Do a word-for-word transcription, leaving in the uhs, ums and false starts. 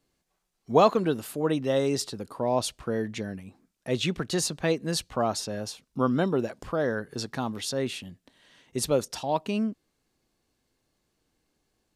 Welcome to the forty Days to the Cross prayer journey. As you participate in this process, remember that prayer is a conversation. It's both talking